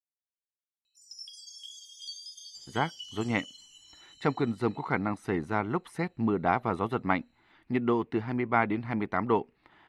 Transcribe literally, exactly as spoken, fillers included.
Rác, gió nhẹ. Trong cơn dông có khả năng xảy ra lốc sét, mưa đá và gió giật mạnh, nhiệt độ từ hai mươi ba đến hai mươi tám độ.